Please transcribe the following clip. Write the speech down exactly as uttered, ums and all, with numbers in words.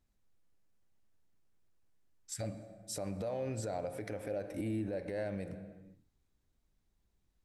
سان سان داونز على فكرة فرقة تقيلة جامد.